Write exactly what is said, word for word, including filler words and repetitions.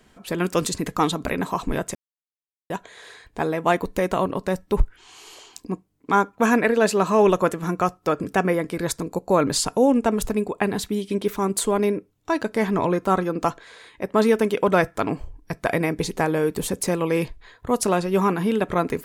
Siellä nyt on siis niitä kansanperinnehahmoja ja tälleen vaikutteita on otettu. Mutta mä vähän erilaisilla hauilla koitin vähän katsoa, että mitä meidän kirjaston kokoelmissa on tämmöistä niin kuin N S-viikinkifantsua, niin aika kehno oli tarjonta, että mä olisin jotenkin odottanut, että enempi sitä löytyisi. Että siellä oli ruotsalaisen Johanna Hildebrandtin